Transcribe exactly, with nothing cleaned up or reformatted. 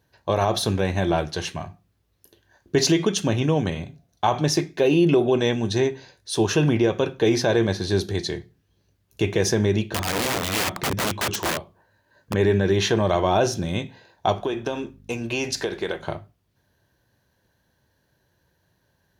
और आप सुन रहे हैं लाल चश्मा। पिछले कुछ महीनों में आप में से कई लोगों ने मुझे सोशल मीडिया पर कई सारे मैसेजेस भेजे कि कैसे मेरी कहानी आपके दिल को छुआ, मेरे नरेशन और आवाज़ ने आपको एकदम एंगेज करके रखा।